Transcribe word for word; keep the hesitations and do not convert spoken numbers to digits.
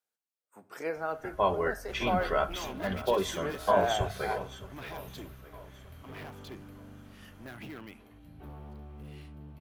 Vous présentez Our gene traps and poison also fail. Now hear me.